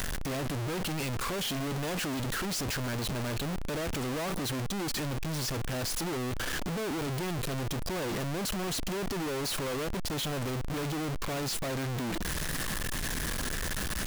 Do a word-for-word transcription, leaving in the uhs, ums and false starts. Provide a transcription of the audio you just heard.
The act of breaking and crushing would naturally decrease the tremendous momentum, but after the rock was reduced and the pieces had passed through, the boat would again come into play, and once more split the rails for a repetition of the regular prize-fighter duty.